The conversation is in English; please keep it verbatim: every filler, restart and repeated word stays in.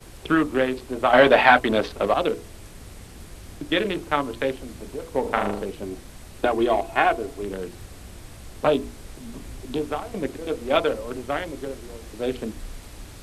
through grace, desire the happiness of others. To get in these conversations, the difficult conversations that we all have as leaders, like desiring the good of the other or desiring the good of the organization